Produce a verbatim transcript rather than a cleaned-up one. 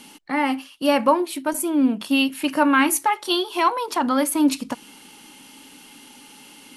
É, e é bom, tipo assim, que fica mais pra quem realmente é adolescente, que tá